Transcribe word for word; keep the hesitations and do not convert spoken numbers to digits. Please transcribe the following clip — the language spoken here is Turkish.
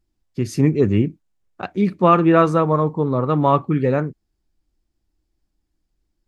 Kesinlikle değil. Ha, İlkbahar biraz daha bana o konularda makul gelen